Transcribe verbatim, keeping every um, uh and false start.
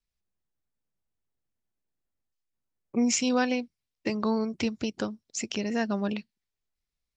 Y sí, vale, tengo un tiempito. Si quieres, hagámosle.